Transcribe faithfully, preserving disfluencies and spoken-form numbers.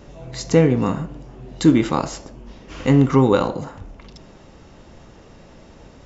Sterimar, Tubifast and Growell.